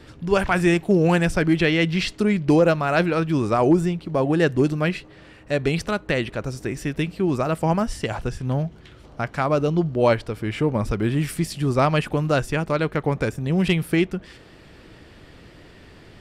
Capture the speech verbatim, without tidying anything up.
do rapaziada aí com Honra nessa build aí é destruidora, maravilhosa de usar. Usem que o bagulho é doido, mas é bem estratégica, tá? Você tem que usar da forma certa, senão acaba dando bosta, fechou, mano? Essa build é difícil de usar, mas quando dá certo, olha o que acontece. Nenhum gen feito